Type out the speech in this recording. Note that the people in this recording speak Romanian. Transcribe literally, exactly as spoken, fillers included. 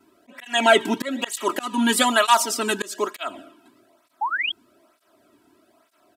Că ne mai putem descurca, Dumnezeu ne lasă să ne descurcăm.